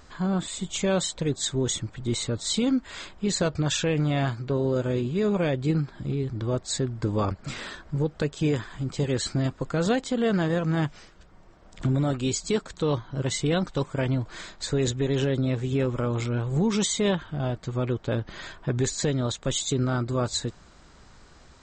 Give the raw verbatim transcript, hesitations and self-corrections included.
сейчас тридцать восемь пятьдесят семь, и соотношение доллара и евро один и двадцать два. Вот такие интересные показатели. Наверное, многие из тех, кто россиян, кто хранил свои сбережения в евро, уже в ужасе. Эта валюта обесценилась почти на двадцать